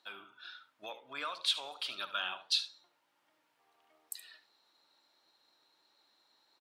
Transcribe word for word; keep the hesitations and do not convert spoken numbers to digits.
what we are talking about.